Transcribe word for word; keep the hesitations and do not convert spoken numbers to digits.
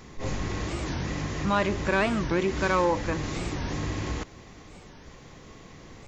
Марик Крайнбери караоке.